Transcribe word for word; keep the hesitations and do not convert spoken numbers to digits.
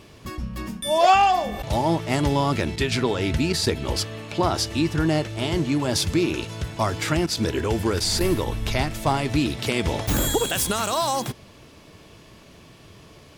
Whoa! All analog and digital A V signals, plus Ethernet and U S B, are transmitted over a single Cat five E cable. Oh, but that's not all!